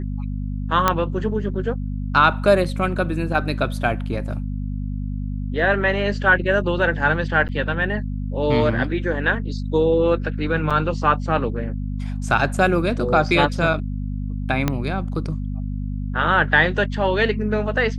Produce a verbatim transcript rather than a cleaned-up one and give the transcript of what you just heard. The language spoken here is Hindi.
हाँ हाँ, ब- पूछो पूछो पूछो। आपका रेस्टोरेंट का बिजनेस आपने कब स्टार्ट किया था? यार मैंने स्टार्ट किया था दो हज़ार अठारह में स्टार्ट किया था मैंने। हम्म और अभी हम्म। जो है ना इसको तकरीबन मान लो सात साल हो गए हैं। सात साल हो गए तो तो काफ़ी सात साल। अच्छा टाइम हो गया आपको तो। हाँ टाइम तो अच्छा हो गया, लेकिन तुम्हें पता है